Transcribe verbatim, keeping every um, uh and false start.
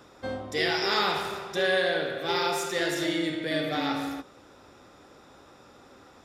Der Achte war's, der sie bewacht.